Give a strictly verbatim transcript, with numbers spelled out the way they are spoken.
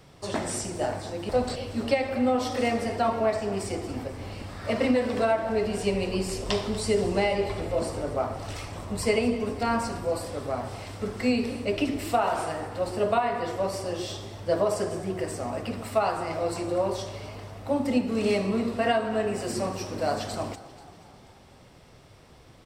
as necessidades. Então, e o que é que nós queremos então com esta iniciativa? Em primeiro lugar, como eu dizia no início, reconhecer o mérito do vosso trabalho, reconhecer a importância do vosso trabalho, porque aquilo que fazem do vosso trabalho, das vossas, da vossa dedicação, aquilo que fazem aos idosos, contribuem muito para a humanização dos cuidados que são prestados.